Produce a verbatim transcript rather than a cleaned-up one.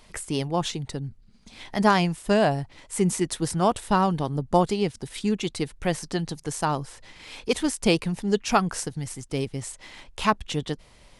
in Washington. And I infer, since it was not found on the body of the fugitive President of the South, it was taken from the trunks of Missus Davis, captured at